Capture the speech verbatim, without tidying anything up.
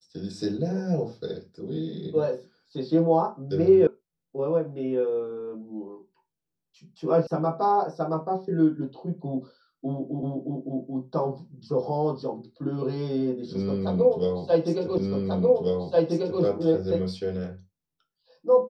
Je t'ai dit: «C'est là, en fait, oui». Ouais, c'est chez moi, mais heu, ouais, ouais, mais hem, tu tu vois, ça m'a pas ça m'a pas fait le le truc où où où où où où tu as envie je rentre, j'ai envie de pleurer, des choses comme ça. Mmh, Non, tu vois? ça a été quelque C'était chose comme ça. mmh, tu Non, vois? ça a été C'était quelque pas chose très c'est émotionnel. non,